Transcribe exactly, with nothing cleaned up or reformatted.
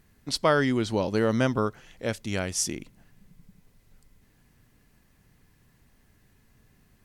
inspire you as well. They're a member F D I C.